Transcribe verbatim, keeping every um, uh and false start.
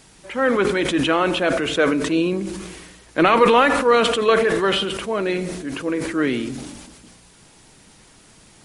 Turn with me to John chapter seventeen, and I would like for us to look at verses twenty through twenty-three.